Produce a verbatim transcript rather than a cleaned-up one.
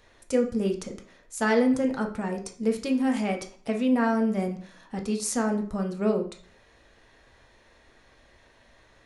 still plated, silent and upright, lifting her head every now and then at each sound upon the road.